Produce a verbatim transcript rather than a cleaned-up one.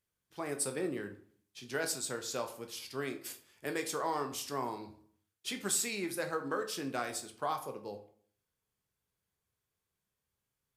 plants a vineyard. She dresses herself with strength and makes her arms strong. She perceives that her merchandise is profitable.